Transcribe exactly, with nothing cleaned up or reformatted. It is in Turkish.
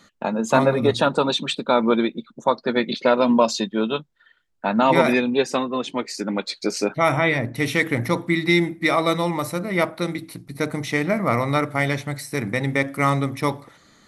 Yani senle de Anladım. geçen tanışmıştık abi, böyle bir ufak tefek işlerden bahsediyordun. Yani ne Ya yapabilirim diye sana danışmak istedim açıkçası. ha, hayır, hayır, teşekkür ederim. Çok bildiğim bir alan olmasa da yaptığım bir, bir takım şeyler var. Onları paylaşmak isterim. Benim background'um çok